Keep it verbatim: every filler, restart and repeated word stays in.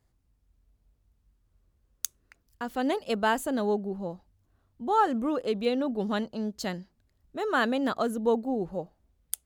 Afanan ebiasa na wogu hɔ. Bɔɔl boro ebien no gu hɔn nkyɛn. Me maame na ɔdze boguu hɔ.